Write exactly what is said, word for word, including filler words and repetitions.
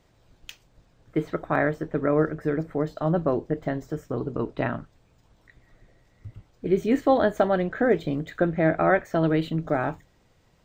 This requires that the rower exert a force on the boat that tends to slow the boat down. It is useful and somewhat encouraging to compare our acceleration graph